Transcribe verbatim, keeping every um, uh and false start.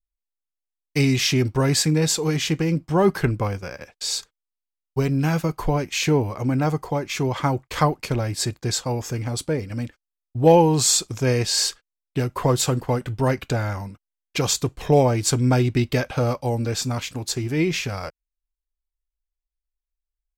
Is she embracing this, or is she being broken by this? We're never quite sure, and we're never quite sure how calculated this whole thing has been. I mean, was this, you know, quote-unquote breakdown just a ploy to maybe get her on this national T V show?